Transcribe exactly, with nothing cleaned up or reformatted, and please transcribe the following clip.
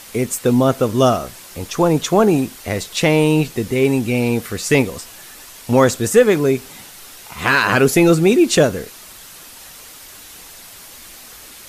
It's the month of love, and twenty twenty has changed the dating game for singles. More specifically, how, how do singles meet each other?